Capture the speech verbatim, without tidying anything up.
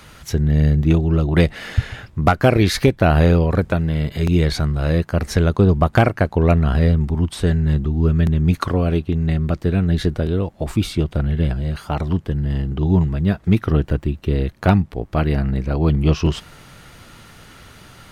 zen diogula gure bakarrizketa eh, horretan eh, egia esan da, eh, kartzelako edo bakarkako lana eh, burutzen eh, dugu hemen eh, mikroarekin eh, batera, naiz eta gero ofiziotan ere eh, jarduten eh, dugun, baina mikroetatik eh, kanpo parean eh, dagoen Josuz